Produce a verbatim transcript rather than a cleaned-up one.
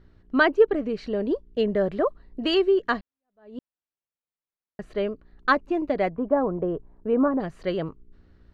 మధ్యప్రదేశ్లోని ఇండోర్లో దేవీ అహిల్యాబాయి విమానాశ్రయం అత్యంత రద్దీగా ఉండే విమానాశ్రయం.